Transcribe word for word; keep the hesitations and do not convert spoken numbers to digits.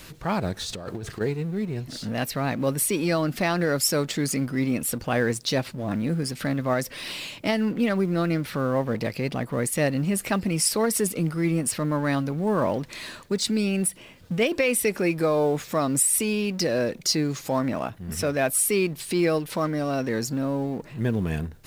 Products start with great ingredients. That's right. Well, the C E O and founder of So True's ingredient supplier is Jeff Wanyu, who's a friend of ours. And, you know, we've known him for over a decade, like Roy said. And his company sources ingredients from around the world, which means they basically go from seed uh, to formula. Mm-hmm. So that's seed, field, formula. There's no middleman.